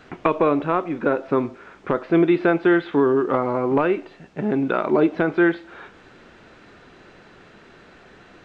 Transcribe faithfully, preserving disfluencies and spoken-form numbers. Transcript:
Up on top you've got some proximity sensors for uh, light and uh, light sensors.